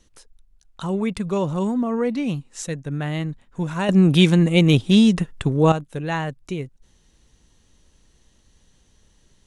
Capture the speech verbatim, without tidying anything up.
"Are we to go home already?" said the man, who hadn't given any heed to what the lad did.